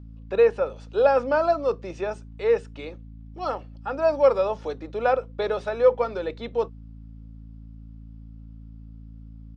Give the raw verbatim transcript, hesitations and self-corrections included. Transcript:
tres a dos. Las malas noticias es que, bueno, Andrés Guardado fue titular, pero salió cuando el equipo